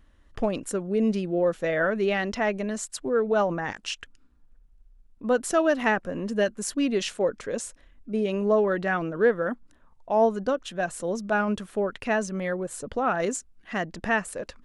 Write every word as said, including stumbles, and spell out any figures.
points of windy warfare, the antagonists were well matched. But so it happened that the Swedish fortress, being lower down the river, all the Dutch vessels bound to Fort Casimir with supplies had to pass it.